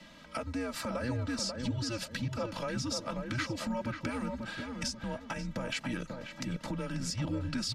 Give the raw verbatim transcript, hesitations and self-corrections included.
An der Verleihung des Josef-Pieper-Preises an Bischof Robert Barron ist nur ein Beispiel die Polarisierung des